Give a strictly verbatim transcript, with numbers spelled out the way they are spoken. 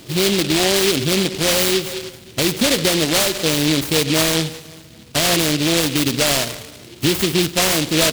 him the glory and him the praise. And he could have done the right thing and said, no, honor and glory be to God. Just as we find throughout